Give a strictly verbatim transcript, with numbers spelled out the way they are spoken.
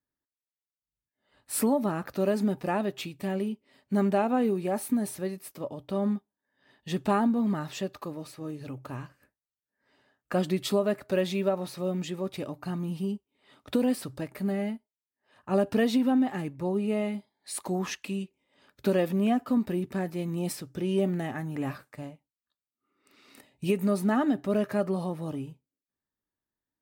Slová, ktoré sme práve čítali, nám dávajú jasné svedectvo o tom, že Pán Boh má všetko vo svojich rukách. Každý človek prežíva vo svojom živote okamihy, ktoré sú pekné, ale prežívame aj boje, skúšky, ktoré v nejakom prípade nie sú príjemné ani ľahké. Jedno známe porekadlo hovorí: